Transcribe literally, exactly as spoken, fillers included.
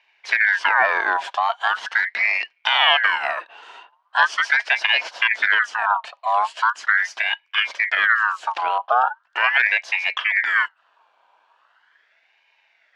Diese auf der F D P-Erde. Es ist nicht das Recht von Finanzamt als Schutzminister durch die Bundesvertreter der Gesetzliche Kunde.